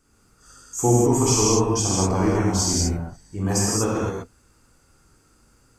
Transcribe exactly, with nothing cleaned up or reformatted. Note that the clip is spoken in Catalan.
Fou professor del Conservatori de Messina i mestre de capella.